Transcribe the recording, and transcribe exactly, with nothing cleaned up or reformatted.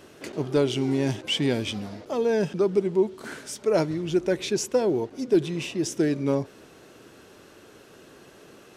Obdarzył mnie przyjaźnią, ale dobry Bóg sprawił, że tak się stało i do dziś jest to jedno